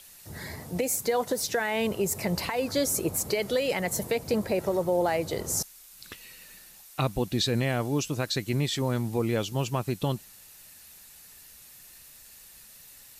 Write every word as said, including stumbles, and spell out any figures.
This Delta strain is contagious, it's deadly and it's affecting people of all ages. Από τις εννέα Αυγούστου θα ξεκινήσει ο εμβολιασμός μαθητών